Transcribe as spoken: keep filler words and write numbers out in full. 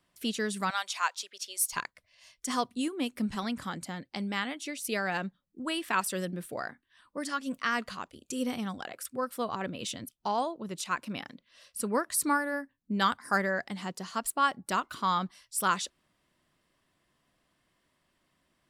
features run on ChatGPT's tech to help you make compelling content and manage your C R M way faster than before. We're talking ad copy, data analytics, workflow automations, all with a chat command. So work smarter, not harder, and head to HubSpot.com slash